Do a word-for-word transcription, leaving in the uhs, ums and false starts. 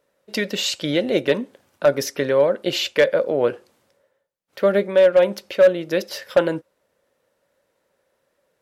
Tú de skia ligan, agus go leor isce a ól. Tuairg mé roinnt peolaí duit chun an